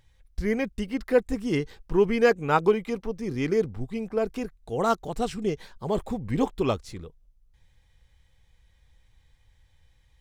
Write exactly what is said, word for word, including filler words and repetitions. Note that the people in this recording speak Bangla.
ট্রেনের টিকিট কাটতে গিয়ে প্রবীণ এক নাগরিকের প্রতি রেলের বুকিং ক্লার্কের কড়া কথা শুনে আমার খুব বিরক্ত লাগছিল।